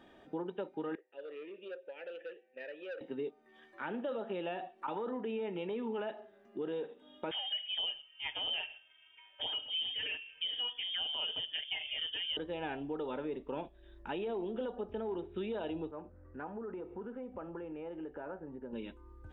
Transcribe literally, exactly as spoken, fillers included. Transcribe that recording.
கொடுத்த குரல், அவர் எழுதிய பாடல்கள் நிறைய இருக்குது. அந்த வகையில அவருடைய நினைவுகளை ஒரு அன்போடு வரவேற்கிறோம். ஐயா, உங்களை பத்தின ஒரு சுய அறிமுகம் நம்மளுடைய புதுகை பண்பலை நேயர்களுக்காக செஞ்சுக்கோங்க ஐயா.